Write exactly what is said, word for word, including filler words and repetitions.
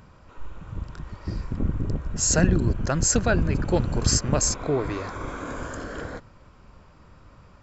салют танцевальный конкурс московия